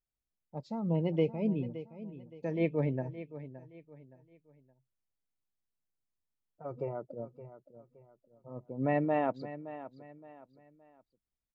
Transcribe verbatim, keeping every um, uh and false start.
अच्छा, मैंने देखा ही नहीं है। चलिए कोई ना। ओके ओके ओके ओके, मैं मैं आपसे